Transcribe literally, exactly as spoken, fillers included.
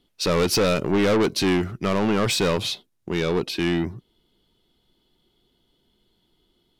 So it's a, we owe it to not only ourselves, we owe it to